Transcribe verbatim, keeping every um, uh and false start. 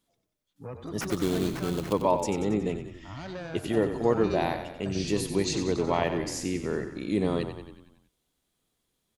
This could be anything in the football team, anything. If you're a quarterback and you just wish you were the wide receiver, you know, it,